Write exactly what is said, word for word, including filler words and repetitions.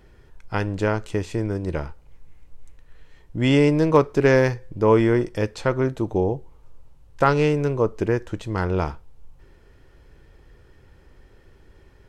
앉아 계시느니라. 위에 있는 것들에 너희의 애착을 두고 땅에 있는 것들에 두지 말라.